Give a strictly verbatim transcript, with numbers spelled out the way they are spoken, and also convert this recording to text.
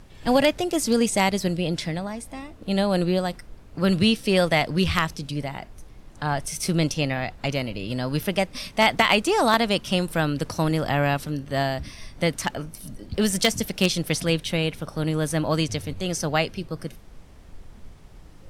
And what I think is really sad is when we internalize that, you know, when we're like, when we feel that we have to do that uh, to, to maintain our identity, you know, we forget that the idea, a lot of it came from the colonial era, from the, the t- it was a justification for slave trade, for colonialism, all these different things. So white people could